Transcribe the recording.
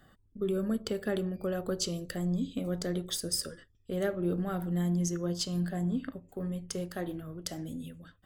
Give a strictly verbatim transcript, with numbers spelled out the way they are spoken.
Buli omu etteeka limukolako kyenkanyi ewatali kusosola era buli omu avunaanyizibwa kyenkanyi okukuuma etteeka lino obutamenyebwa.